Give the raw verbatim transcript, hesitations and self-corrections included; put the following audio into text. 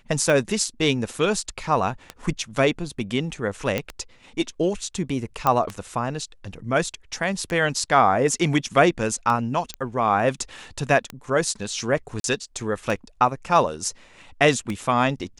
And so this being the first colour which vapours begin to reflect, it ought to be the colour of the finest and most transparent skies in which vapours are not arrived to that grossness requisite to reflect other colours, as we find it